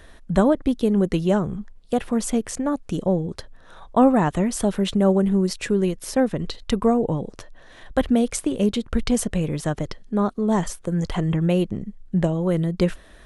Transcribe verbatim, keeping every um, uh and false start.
Though it begin with the young, yet forsakes not the old, or rather suffers no one who is truly its servant to grow old, but makes the aged participators of it not less than the tender maiden, though in a different